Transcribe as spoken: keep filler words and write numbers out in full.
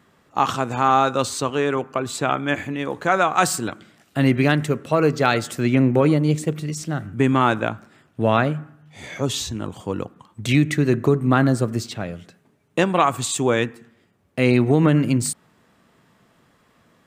أخذ هذا الصغير وقال سامحني وكذا أسلم. And he began to apologize to the young boy and he accepted Islam. بماذا؟ Why? حسن الخلق. Due to the good manners of this child. امرأة في السويد. A woman in